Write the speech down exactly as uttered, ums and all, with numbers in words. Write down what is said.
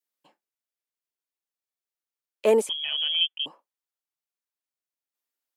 Ensi